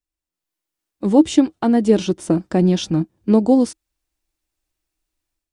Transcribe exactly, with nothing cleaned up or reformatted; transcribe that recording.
В общем, она держится, конечно, но голос